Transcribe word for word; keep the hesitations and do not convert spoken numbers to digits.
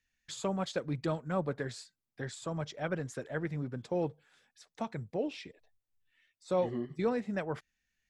so much that we don't know, but there's there's so much evidence that everything we've been told is fucking bullshit. So mm-hmm. the only thing that we're